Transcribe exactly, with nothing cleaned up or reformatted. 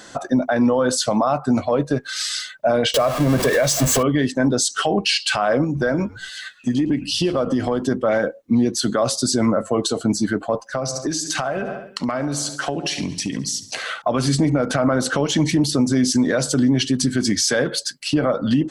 in ein neues Format, denn heute äh, starten wir mit der ersten Folge. Ich nenne das Coach Time, denn die liebe Kira, die heute bei mir zu Gast ist im Erfolgsoffensive Podcast, ist Teil meines Coaching-Teams. Aber sie ist nicht nur Teil meines Coaching-Teams, sondern sie ist in erster Linie, steht sie für sich selbst. Kira liebt